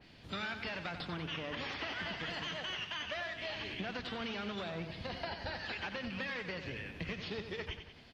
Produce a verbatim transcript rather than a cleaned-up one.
Oh, I've got about twenty kids. Another twenty on the way. I've been very busy.